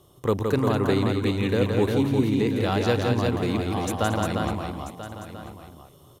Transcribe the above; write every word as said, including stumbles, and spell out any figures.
പ്രഭുക്കന്മാരുടെയും പിന്നീട് ബൊഹീമിയയിലെ രാജാക്കന്മാരുടെയും ആസ്ഥാനമായി മാറി.